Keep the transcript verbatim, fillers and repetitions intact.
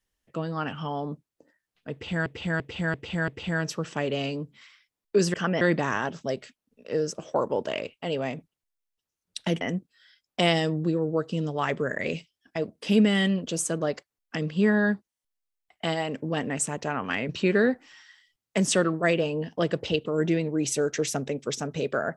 going on at home. My parent, parent, parent, parent, parents were fighting. It was very bad. Like it was a horrible day. Anyway, I did, and we were working in the library. I came in, just said like, I'm here, and went and I sat down on my computer and started writing like a paper or doing research or something for some paper.